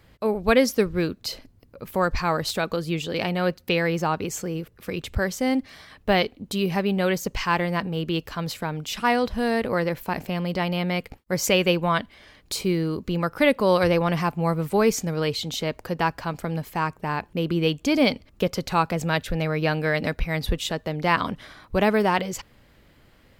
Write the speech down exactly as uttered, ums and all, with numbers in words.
Or what is the root for power struggles usually? I know it varies obviously for each person, but do you have you noticed a pattern that maybe it comes from childhood or their fa- family dynamic, or say they want to be more critical or they want to have more of a voice in the relationship? Could that come from the fact that maybe they didn't get to talk as much when they were younger and their parents would shut them down? Whatever that is,